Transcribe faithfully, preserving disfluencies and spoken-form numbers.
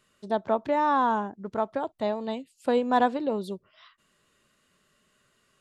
da própria do próprio hotel, né, foi maravilhoso.